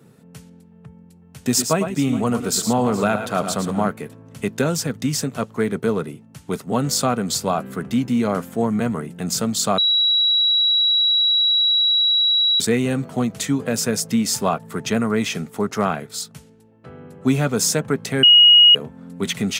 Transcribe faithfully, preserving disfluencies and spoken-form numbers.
Despite being one of the smaller laptops on the market, it does have decent upgradability, with one S O D I M slot for D D R four memory and some S O D I M A M dot two S S D slot for generation four drives. We have a separate terabyte which can